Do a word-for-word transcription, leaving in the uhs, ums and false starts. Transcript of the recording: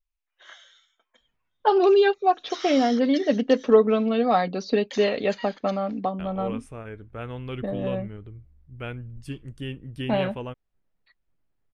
Ama onu yapmak çok eğlenceliydi de bir de programları vardı. Sürekli yasaklanan, Ya banlanan. orası ayrı. Ben onları Ee, kullanmıyordum. Ben Ce- Ge- Genia evet. falan